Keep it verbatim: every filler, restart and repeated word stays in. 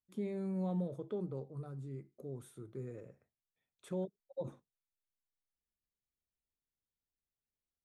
近はもうほとんど同じコースで、ちょうど